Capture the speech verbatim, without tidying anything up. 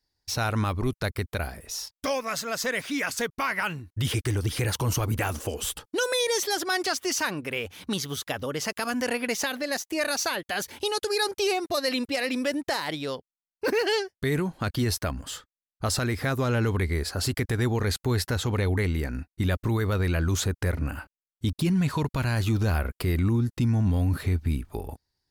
Esa arma bruta que traes. ¡Todas las herejías se pagan! Dije que lo dijeras con suavidad, Faust. ¡No mires las manchas de sangre! Mis buscadores acaban de regresar de las tierras altas y no tuvieron tiempo de limpiar el inventario. Pero aquí estamos. Has alejado a la lobreguez, así que te debo respuesta sobre Aurelian y la prueba de la luz eterna. ¿Y quién mejor para ayudar que el último monje vivo?